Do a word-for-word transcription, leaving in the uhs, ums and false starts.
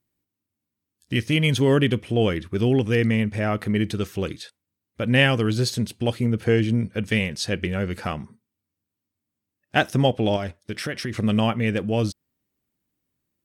The Athenians were already deployed, with all of their manpower committed to the fleet, but now the resistance blocking the Persian advance had been overcome. At Thermopylae, the treachery from the nightmare that was